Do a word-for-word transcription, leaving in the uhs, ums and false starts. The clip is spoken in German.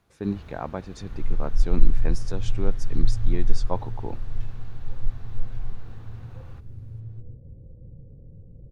aufwendig gearbeitete Dekoration im Fenstersturz im Stil des Rokoko.